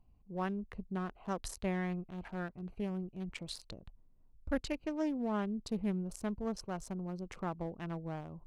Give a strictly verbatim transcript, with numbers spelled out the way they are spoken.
one could not help staring at her and feeling interested, particularly one to whom the simplest lesson was a trouble and a woe.